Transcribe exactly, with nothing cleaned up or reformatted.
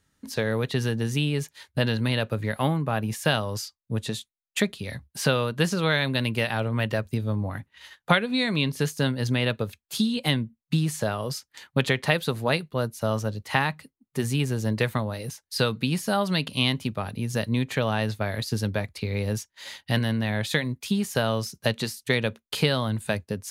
cancer, which is a disease that is made up of your own body cells, which is trickier. So this is where I'm going to get out of my depth even more. Part of your immune system is made up of T and B cells, which are types of white blood cells that attack diseases in different ways. So B cells make antibodies that neutralize viruses and bacteria, and then there are certain T cells that just straight up kill infected cells.